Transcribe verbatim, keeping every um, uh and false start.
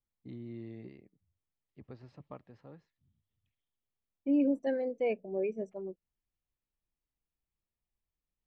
y, y pues esa parte, ¿sabes? Sí, justamente como dices, como